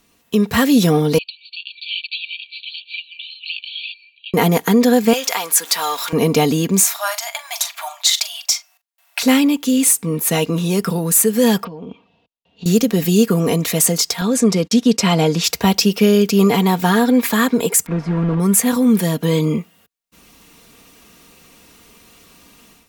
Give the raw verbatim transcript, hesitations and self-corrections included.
Im Pavillon lädt in eine andere Welt einzutauchen, in der Lebensfreude im Mittelpunkt steht. Kleine Gesten zeigen hier große Wirkung. Jede Bewegung entfesselt tausende digitaler Lichtpartikel, die in einer wahren Farbenexplosion um uns herum wirbeln.